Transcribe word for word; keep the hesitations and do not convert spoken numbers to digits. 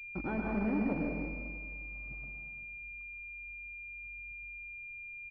Excelente.